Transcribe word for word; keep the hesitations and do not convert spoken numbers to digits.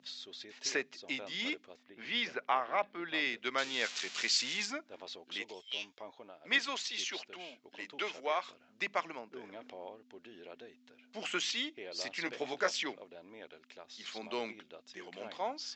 Cet édit vise à rappeler de manière très précise les droits, mais aussi surtout les devoirs des parlementaires. Pour ceci, c'est une provocation. Ils font donc des remontrances